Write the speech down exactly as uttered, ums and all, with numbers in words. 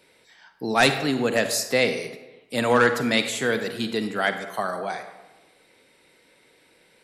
likely would have stayed in order to make sure that he didn't drive the car away.